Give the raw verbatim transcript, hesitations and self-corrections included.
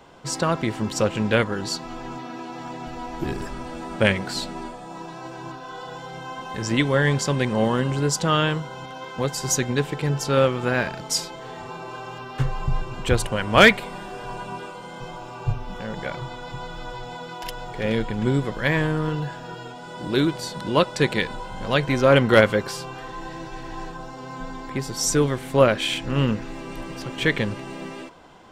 stop you from such endeavors. Yeah. Thanks. Is he wearing something orange this time? What's the significance of that? Adjust my mic. There we go. Okay, we can move around. Loot. Luck ticket. I like these item graphics. Piece of silver flesh. Mmm. Looks like chicken.